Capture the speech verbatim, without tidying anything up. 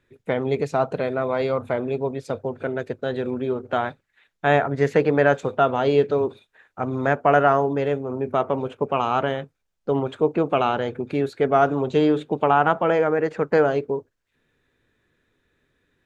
Family के साथ रहना भाई, और फैमिली को भी सपोर्ट करना कितना जरूरी होता है है अब जैसे कि मेरा छोटा भाई है, तो अब मैं पढ़ रहा हूँ, मेरे मम्मी पापा मुझको पढ़ा रहे हैं। तो मुझको क्यों पढ़ा रहे हैं? क्योंकि उसके बाद मुझे ही उसको पढ़ाना पड़ेगा, मेरे छोटे भाई को।